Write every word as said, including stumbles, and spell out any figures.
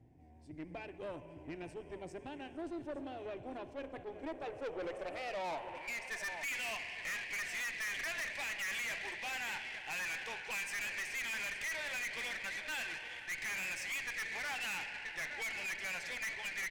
Sin embargo, en las últimas semanas no se ha informado alguna oferta concreta al fútbol extranjero. En este sentido, el presidente del Real de España, Elías Urbana, adelantó cuál será el destino del arquero de la bicolor nacional de cara a la siguiente temporada, de acuerdo a declaraciones con el director